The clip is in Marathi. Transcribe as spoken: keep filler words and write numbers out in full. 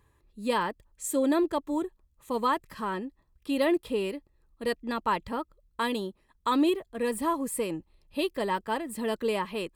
यात सोनम कपूर, फवाद खान, किरण खेर, रत्ना पाठक आणि आमिर रझा हुसेन हे कलाकार झळकले आहेत.